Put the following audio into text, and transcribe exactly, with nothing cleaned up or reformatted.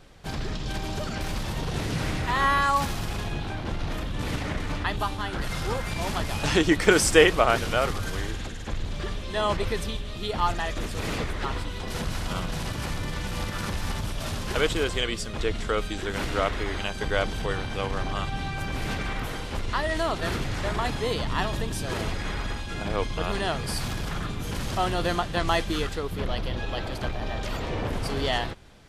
Ow! I'm behind him. Whoop. Oh my god. You could have stayed behind him. That would have been weird. No, because he, he automatically switches to Nachi. Oh. I bet you there's going to be some dick trophies they're going to drop here you're going to have to grab before he runs over them, huh? I don't know. There, there might be. I don't think so. I hope but not. But who knows? Oh no, there might there might be a trophy like in like just up ahead. So yeah.